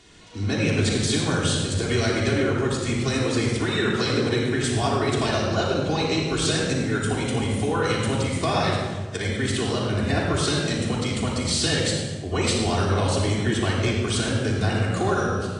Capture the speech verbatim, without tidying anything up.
many of its consumers. As W I B W reports, the plan was a three-year plan that would increase water rates by eleven point eight percent in the year twenty twenty-four and twenty-five. That increased to eleven point five percent in twenty twenty-six. Wastewater would also be increased by eight percent, then nine and a quarter.